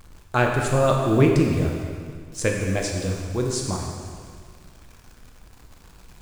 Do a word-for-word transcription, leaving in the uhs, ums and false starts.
I prefer waiting here, said the messenger with a smile.